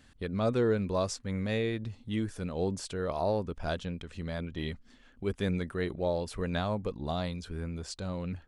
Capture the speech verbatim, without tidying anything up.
Yet mother and blossoming maid, youth and oldster, all the pageant of humanity, within the great walls were now but lines within the stone,